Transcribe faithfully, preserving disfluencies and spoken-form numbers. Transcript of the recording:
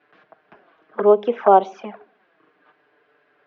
уроки фарси